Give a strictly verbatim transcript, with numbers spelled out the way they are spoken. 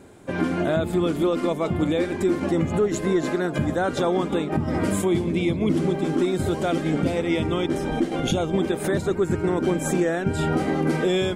A Vila de Vila Cova à Colheira, temos dois dias de grande atividade. Já ontem foi um dia muito, muito intenso, a tarde inteira e a noite já de muita festa, coisa que não acontecia antes.